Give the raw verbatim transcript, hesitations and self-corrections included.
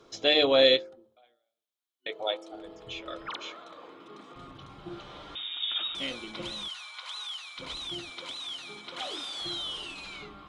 Stay away from fire. Take my time to charge. Handyman.